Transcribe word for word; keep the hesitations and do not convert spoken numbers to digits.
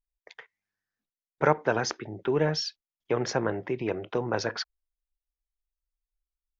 Prop de les pintures hi ha un cementiri amb tombes excavades.